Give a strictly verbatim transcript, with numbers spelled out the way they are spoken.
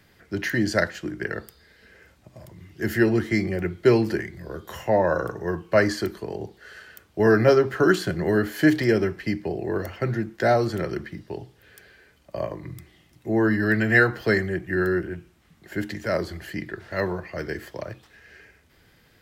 The tree is actually there. Um, if you're looking at a building or a car or a bicycle or another person or fifty other people or one hundred thousand other people, um, or you're in an airplane at your fifty thousand feet or however high they fly,